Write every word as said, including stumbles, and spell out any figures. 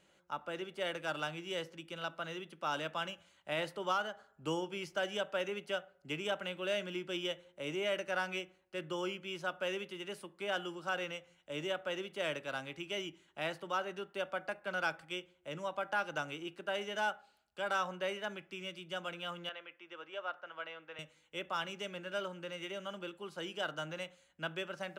ਆਪਾਂ ਇਹਦੇ ਵਿੱਚ ਐਡ ਕਰ ਲਾਂਗੇ जी। इस तरीके नाल ਆਪਾਂ ने ਇਹਦੇ ਵਿੱਚ ਪਾ ਲਿਆ ਪਾਣੀ। इस तो बाद दो पीस ਤਾਂ जी ਆਪਾਂ ਇਹਦੇ ਵਿੱਚ ਜਿਹੜੀ ਆਪਣੇ ਕੋਲ ਇਮਲੀ ਪਈ ਹੈ ਇਹਦੇ ਐਡ ਕਰਾਂਗੇ ਤੇ ਦੋ ਹੀ ਪੀਸ ਆਪਾਂ ਇਹਦੇ ਵਿੱਚ ਜਿਹੜੇ ਸੁੱਕੇ ਆਲੂ ਬੁਖਾਰੇ ਨੇ ਇਹਦੇ ਆਪਾਂ ਇਹਦੇ ਵਿੱਚ ਐਡ ਕਰਾਂਗੇ। ਠੀਕ ਹੈ जी। इस तो बाद ਇਹਦੇ ਉੱਤੇ ਆਪਾਂ ਢੱਕਣ ਰੱਖ ਕੇ ਇਹਨੂੰ ਆਪਾਂ ਢੱਕ ਦਾਂਗੇ। ਇੱਕ ਤਾਂ ਇਹ ਜਿਹੜਾ ਘੜਾ ਹੁੰਦਾ ਜਿਹੜਾ ਮਿੱਟੀ ਦੀਆਂ ਚੀਜ਼ਾਂ ਬਣੀਆਂ ਹੋਈਆਂ ਨੇ, ਮਿੱਟੀ ਦੇ ਵਧੀਆ ਬਰਤਨ ਬਣੇ ਹੁੰਦੇ ਨੇ, ਇਹ ਪਾਣੀ ਦੇ ਮਿਨਰਲ ਹੁੰਦੇ ਨੇ ਜਿਹੜੇ ਉਹਨਾਂ ਨੂੰ ਬਿਲਕੁਲ ਸਹੀ ਕਰ ਦਿੰਦੇ ਨੇ। ਨੱਬੇ ਪਰਸੈਂਟ